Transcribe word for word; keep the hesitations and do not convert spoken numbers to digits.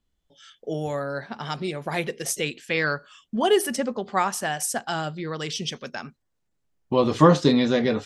or, um, you know, ride at the state fair. What is the typical process of your relationship with them? Well, the first thing is I get a